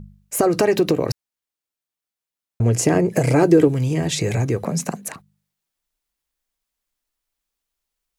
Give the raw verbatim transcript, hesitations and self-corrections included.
Salutare tuturor! Mulți ani, Radio România și Radio Constanța!